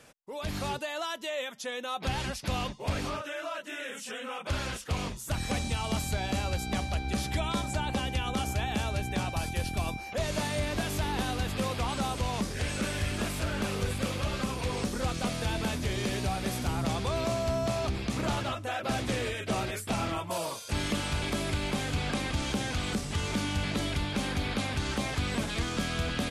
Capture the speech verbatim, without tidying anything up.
Ой, ходила дівчина бережком, ой, ходила дівчина бережком, заганяла селезня батіжком, заганяла селезня батіжком. Іде, іде селезню додому, іде, іде селезню додому. Продам тебе дідові старому, продам тебе дідові старому.